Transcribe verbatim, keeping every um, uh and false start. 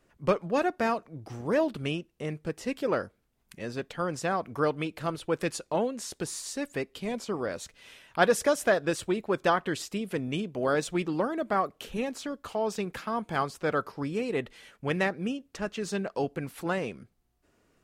But what about grilled meat in particular? As it turns out, grilled meat comes with its own specific cancer risk. I discussed that this week with Doctor Stephen Niebuhr as we learn about cancer-causing compounds that are created when that meat touches an open flame.